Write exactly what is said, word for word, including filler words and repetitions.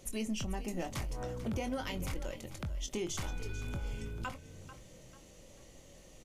Wesen schon mal gehört hat und der nur eins bedeutet: Stillstand. Aber